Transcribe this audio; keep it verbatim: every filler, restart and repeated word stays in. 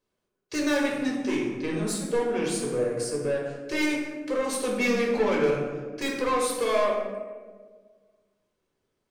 Ти навіть не ти, ти не усвідомлюєш себе як себе. Ти просто білий колір, ти просто